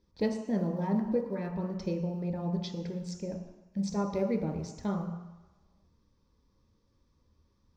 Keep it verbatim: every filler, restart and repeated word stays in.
Just then a loud and quick rap on the table made all the children skip, and stopped everybody's tongue.